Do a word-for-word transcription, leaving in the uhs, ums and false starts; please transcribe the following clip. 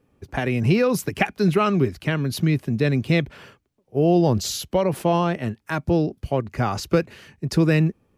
with Paddy and Heels, The Captain's Run with Cameron Smith and Dennon Kemp, all on Spotify and Apple Podcasts. But until then,